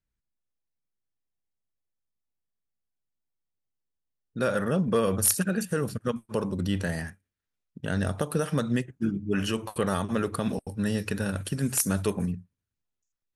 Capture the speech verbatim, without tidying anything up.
لا الراب بس في حاجات حلوة في الراب برضه جديدة يعني. يعني أعتقد أحمد مكي والجوكر عملوا كام أغنية كده، أكيد أنت سمعتهم يعني.